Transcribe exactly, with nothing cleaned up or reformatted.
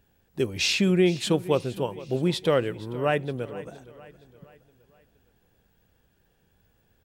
There was shooting, so forth and so on. But we started right in the middle of that.